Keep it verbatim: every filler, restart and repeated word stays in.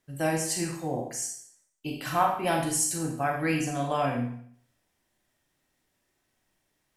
of those two hawks, it can't be understood by reason alone.